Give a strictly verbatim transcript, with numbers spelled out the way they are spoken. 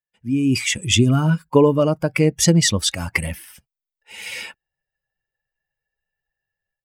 V jejich žilách kolovala také přemyslovská krev.